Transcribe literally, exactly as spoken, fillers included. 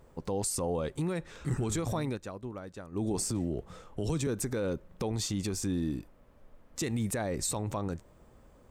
我都收哎、欸，因为我觉得换一个角度来讲，如果是我，我会觉得这个东西就是建立在双方的